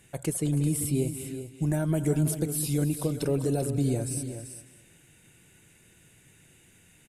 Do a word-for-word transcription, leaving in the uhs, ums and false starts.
a que se inicie una mayor inspección y control de las vías.